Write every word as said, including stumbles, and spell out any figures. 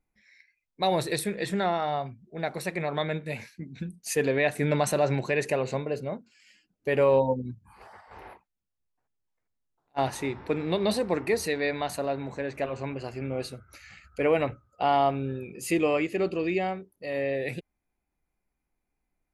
Vamos, es, un- es una, una cosa que normalmente se le ve haciendo más a las mujeres que a los hombres, ¿no? Pero, ah, sí, pues no, no sé por qué se ve más a las mujeres que a los hombres haciendo eso. Pero bueno, am, sí, lo hice el otro día. eh,